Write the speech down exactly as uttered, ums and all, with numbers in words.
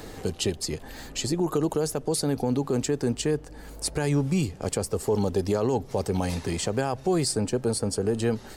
percepție. Și sigur că lucrurile astea pot să ne conducă încet, încet spre a iubi această formă de dialog, poate mai întâi, și abia apoi să începem să înțelegem